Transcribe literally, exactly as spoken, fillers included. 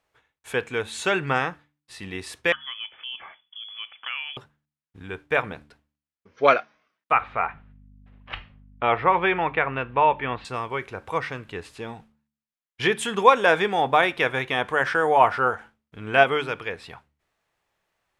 Faites-le seulement si les specs le permettent. Voilà. Parfait. Alors, je reviens mon carnet de bord puis on s'en va avec la prochaine question. J'ai-tu le droit de laver mon bike avec un pressure washer? Une laveuse à pression.